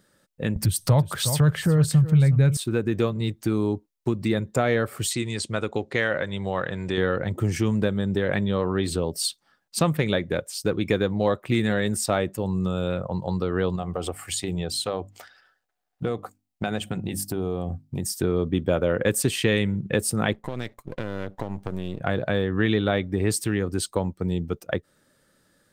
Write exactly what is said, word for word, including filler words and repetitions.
into stock, stock structure or something like that, so that they don't need to put the entire Fresenius Medical Care anymore in there and consume them in their annual results. Something like that, so that we get a more cleaner insight on uh, on on the real numbers of Fresenius. So, look, management needs to needs to be better. It's a shame. It's an iconic uh, company. I I really like the history of this company, but I